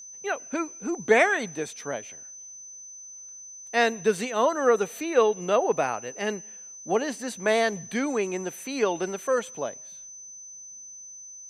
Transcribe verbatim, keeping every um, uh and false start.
You know, who, who buried this treasure? And does the owner of the field know about it? And what is this man doing in the field in the first place?